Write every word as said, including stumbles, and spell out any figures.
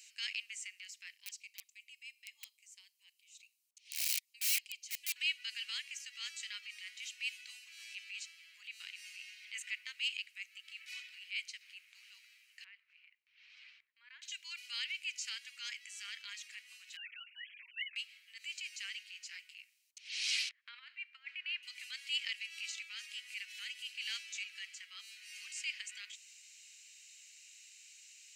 का Indus India span आज के टॉप ट्वेंटी में मैं हूं आपके साथ भाग्यश्री। गया के छपरा में मंगलवार की सुबह चुनावी रंजिश में दो गुटों के बीच गोलीबारी हो गई। इस घटना में एक व्यक्ति की मौत हुई है जबकि दो लोग घायल हुए हैं। महाराष्ट्र बोर्ड बारहवीं के छात्रों का इंतजार आज खत्म हो जाएगा, नतीजे जारी किए जाएंगे। आम आदमी पार्टी ने मुख्यमंत्री अरविंद केजरीवाल की गिरफ्तारी के खिलाफ जेल का जवाब वोट से हस्ताक्षर